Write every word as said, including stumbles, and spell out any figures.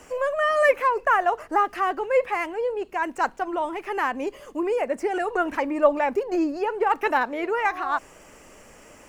มากๆเลยค่ะตายแล้วราคาก็ไม่แพงแล้วยังมีการจัดจำลองให้ขนาดนี้อุ้ยไม่อยากจะเชื่อเลยว่าเมืองไทยมีโรงแรมที่ดีเยี่ยมยอดขนาดนี้ด้วยอะค่ะ